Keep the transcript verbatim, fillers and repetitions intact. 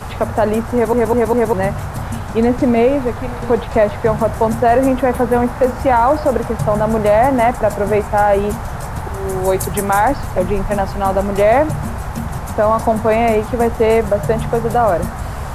capitalista e revolucionário, né? E nesse mês aqui no podcast Peão quatro ponto zero a gente vai fazer um especial sobre a questão da mulher, né? Para aproveitar aí o oito de março, que é o Dia Internacional da Mulher. Então acompanha aí que vai ter bastante coisa da hora.